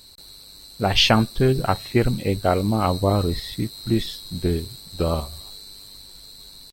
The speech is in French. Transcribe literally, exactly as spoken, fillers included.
La chanteuse affirme également avoir reçu plus de d'or.